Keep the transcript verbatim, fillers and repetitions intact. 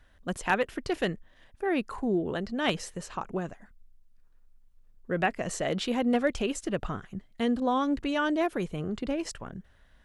Let's have it for tiffin. Very cool and nice this hot weather." Rebecca said she had never tasted a pine, and longed beyond everything to taste one.